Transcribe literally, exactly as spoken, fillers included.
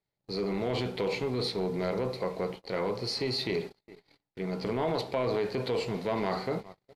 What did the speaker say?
за да може точно да се отмерва това, което трябва да се изсвири. При метронома спазвайте точно два маха,